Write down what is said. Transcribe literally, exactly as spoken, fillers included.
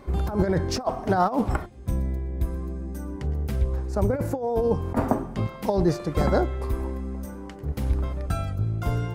I'm going to chop now. So I'm going to fold all this together.